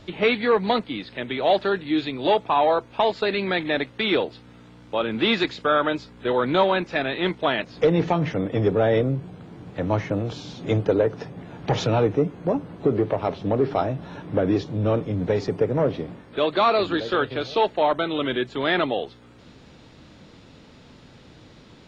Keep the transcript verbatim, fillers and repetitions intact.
behavior of monkeys can be altered using low-power pulsating magnetic fields. But in these experiments, there were no antenna implants. Any function in the brain, emotions, intellect, personality, well, could be perhaps modified by this non-invasive technology. Delgado's research has so far been limited to animals.